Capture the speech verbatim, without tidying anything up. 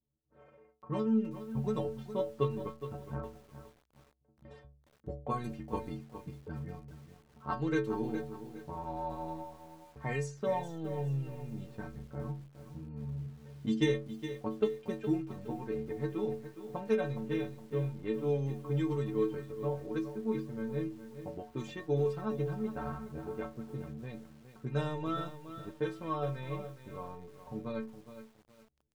그런 적은 없었던 목 관리 비법이 있다면 아무래도 어, 달성이지 않을까요? 음, 이게 이게 어떻게 좋은 방법으로 얘기를 해도 성대라는 게 좀 얘도 근육으로 이루어져 있어서 오래 쓰고 있으면은 어, 목도 쉬고 상하긴 합니다. 목이 아플 수 있는데 그나마 이제 최소한의 이런 건강을